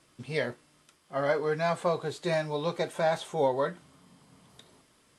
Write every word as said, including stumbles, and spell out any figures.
here. Alright, we're now focused in. We'll look at fast forward.